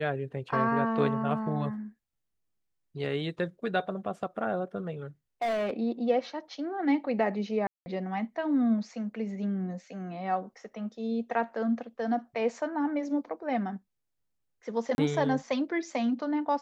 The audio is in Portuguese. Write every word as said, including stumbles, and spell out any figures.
diária, então a gente vai resgatou ele na rua. Ah, E aí teve que cuidar pra não passar pra ela também, né? é, e, e é chatinho, né, cuidar de giardia, não é tão simplesinho, assim, é algo que você tem que ir tratando, tratando a peça na mesmo problema. Se você não sana Sim, cem por cento, o negócio